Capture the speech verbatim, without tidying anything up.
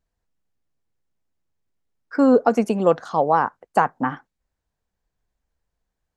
คือเอาจริงๆรถเขาอะจัดนะ